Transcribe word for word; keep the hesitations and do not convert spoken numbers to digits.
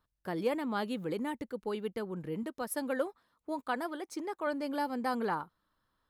கல்யாணமாகி வெளிநாட்டுக்கு போய்விட்ட உன் ரெண்டு பசங்களும் உன் கனவுல சின்ன குழந்தைங்களா வந்தாங்களா?